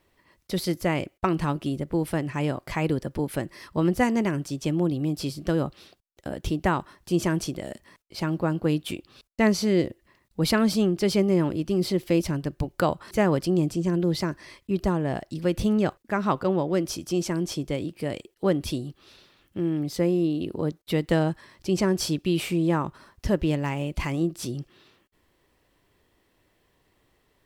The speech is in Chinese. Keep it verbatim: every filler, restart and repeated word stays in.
就是在棒头鸡的部分还有开颅的部分，我们在那两集节目里面其实都有呃提到进香旗的相关规矩，但是我相信这些内容一定是非常的不够。在我今年进香路上遇到了一位听友，刚好跟我问起进香旗的一个问题，嗯，所以我觉得进香旗必须要特别来谈一集。